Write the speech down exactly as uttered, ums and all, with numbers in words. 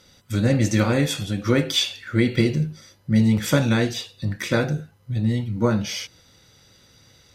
The name is derived from the Greek "rhipid", meaning fan-like, and "clad", meaning branch.